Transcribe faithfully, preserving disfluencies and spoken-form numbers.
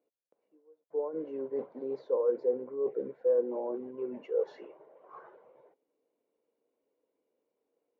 He was born Judith Lee Salz and grew up in Fair Lawn, New Jersey.